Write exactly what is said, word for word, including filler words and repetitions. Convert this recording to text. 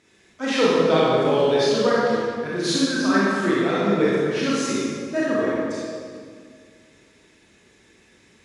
I shall have done with all this directly, and as soon as I'm free I'll be with her. She'll see. Let her wait.